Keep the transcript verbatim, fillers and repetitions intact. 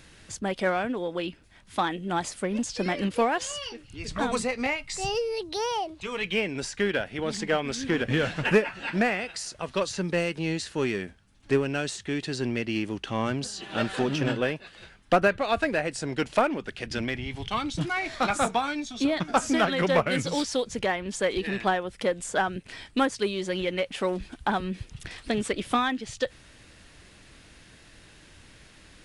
make our own, or we find nice friends to make them for us. Yes, what um, was that, Max? Do it again. Do it again, the scooter. He wants to go on the scooter. Yeah. The, Max, I've got some bad news for you. There were no scooters in medieval times, unfortunately. But they, I think they had some good fun with the kids in medieval times, didn't they? Knuckle bones or something? Yeah, certainly do. There's all sorts of games that you yeah. can play with kids, um, mostly using your natural um, things that you find. Your sti